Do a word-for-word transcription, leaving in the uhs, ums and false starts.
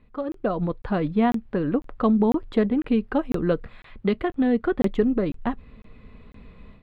có Ấn Độ một thời gian từ lúc công bố cho đến khi có hiệu lực để các nơi có thể chuẩn bị áp